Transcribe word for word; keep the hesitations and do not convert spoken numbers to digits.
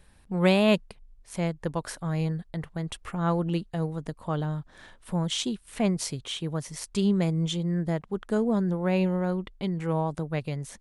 "Reg," said the box iron, and went proudly over the collar, for she fancied she was a steam engine that would go on the railroad and draw the wagons.